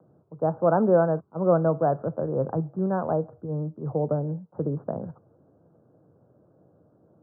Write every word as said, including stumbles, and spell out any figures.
Well, guess what I'm doing is I'm going no bread for thirty days. I do not like being beholden to these things.